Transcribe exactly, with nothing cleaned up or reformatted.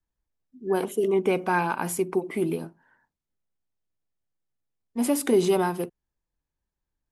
Ouais, ce n'était pas assez populaire. Mais c'est ce que j'aime avec